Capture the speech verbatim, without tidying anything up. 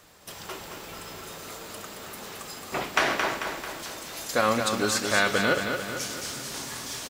Down to this cabinet.